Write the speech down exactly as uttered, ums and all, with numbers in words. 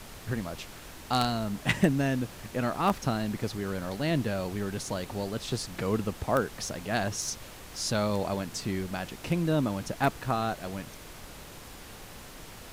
pretty much. Um, and then in our off time, because we were in Orlando, we were just like, well, let's just go to the parks, I guess. So I went to Magic Kingdom, I went to Epcot, I went